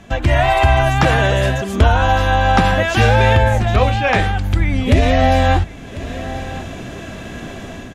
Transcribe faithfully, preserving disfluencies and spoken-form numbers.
I guess that's my church. No shame. Yeah.